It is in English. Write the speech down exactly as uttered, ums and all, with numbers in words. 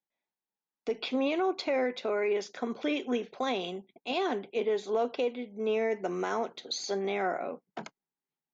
The communal territory is completely plain, and it is located near the Mount Sonero.